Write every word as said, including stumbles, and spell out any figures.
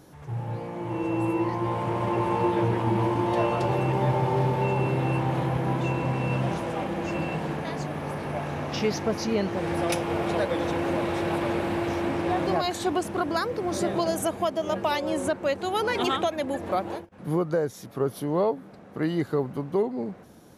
Чи з пацієнтами? Я думаю, що без проблем, тому що коли заходила пані, запитувала, ніхто не був проти. В Одесі працював, приїхав додому.